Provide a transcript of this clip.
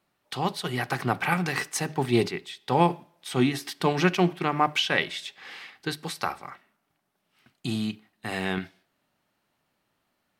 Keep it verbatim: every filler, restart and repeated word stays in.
to, co ja tak naprawdę chcę powiedzieć, to, co jest tą rzeczą, która ma przejść, to jest postawa. I e,